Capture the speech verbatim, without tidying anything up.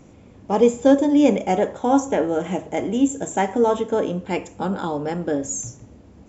but it's certainly an added cost that will have at least a psychological impact on our members